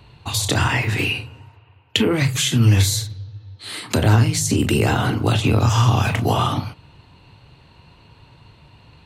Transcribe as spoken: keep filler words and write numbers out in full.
lost Ivy, directionless, but I see beyond what your heart wants.